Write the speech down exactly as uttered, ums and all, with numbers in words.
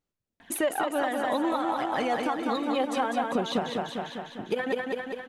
ise affedersin onun yatağının yatağına koşar. Yani, yani